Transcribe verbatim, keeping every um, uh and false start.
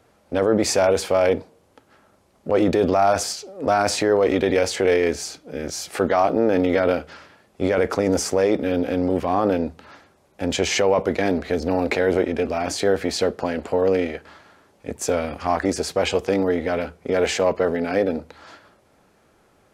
Never be satisfied. What you did last last year, what you did yesterday is is forgotten, and you gotta you gotta clean the slate and, and move on and and just show up again, because no one cares what you did last year. If you start playing poorly, it's uh, hockey's a special thing where you gotta you gotta show up every night and